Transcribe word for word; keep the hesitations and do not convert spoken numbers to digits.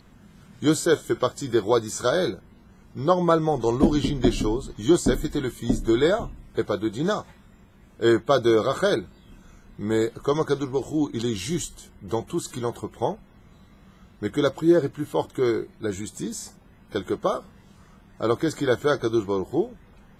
Yosef fait partie des rois d'Israël. Normalement, dans l'origine des choses, Yosef était le fils de Léa, et pas de Dina, et pas de Rachel. Mais comme Akadosh Baruch Hu, il est juste dans tout ce qu'il entreprend, mais que la prière est plus forte que la justice, quelque part, alors qu'est-ce qu'il a fait Akadosh Baruch Hu?